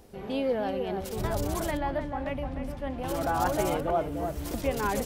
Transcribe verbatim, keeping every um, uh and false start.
தீவிரவாதிங்க என்ன ஊர்ல இல்லாத பொண்டாட்டி பிடிச்சிட்டு வந்தியா? ஆசை ஏதோ அது